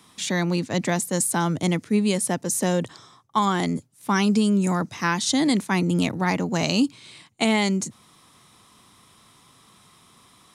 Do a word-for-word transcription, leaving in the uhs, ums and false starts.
Sure, and we've addressed this some in a previous episode on finding your passion and finding it right away. And